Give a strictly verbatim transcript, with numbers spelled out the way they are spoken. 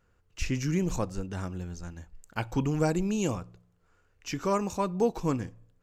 چی جوری میخواد زنده حمله بزنه؟ از کدوم وری میاد؟ چی کار میخواد بکنه؟